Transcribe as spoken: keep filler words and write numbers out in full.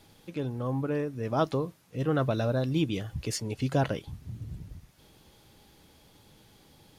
que el nombre de Bato era una palabra libia que significa rey.